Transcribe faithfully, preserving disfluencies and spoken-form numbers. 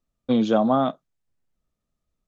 oyuncu ama